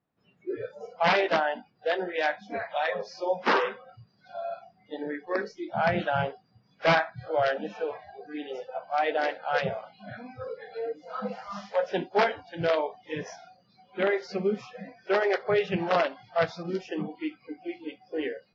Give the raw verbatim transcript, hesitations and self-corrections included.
Iodine then reacts with thiosulfate and reverts the iodine back to our initial ingredient of iodine ion. What's important to know is during solution, during equation one, our solution will be completely clear.